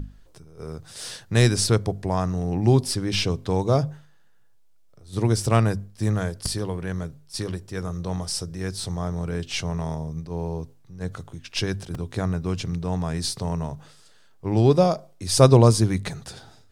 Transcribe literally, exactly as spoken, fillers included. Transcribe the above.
ne ide sve po planu, luci više od toga. S druge strane, Tina je cijelo vrijeme, cijeli tjedan doma sa djecom, ajmo reći, ono, do nekakvih četiri, dok ja ne dođem doma, isto ono, luda, i sad dolazi vikend.